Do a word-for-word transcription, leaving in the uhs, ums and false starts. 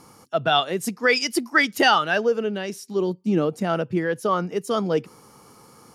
about it's a great it's a great town. I live in a nice little, you know, town up here. It's on it's on like